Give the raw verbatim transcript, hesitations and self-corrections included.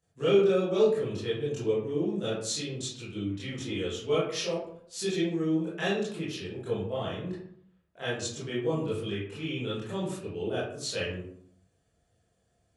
Rhoda welcomed him into a room that seemed to do duty as workshop, sitting room and kitchen combined, and to be wonderfully clean and comfortable at the same.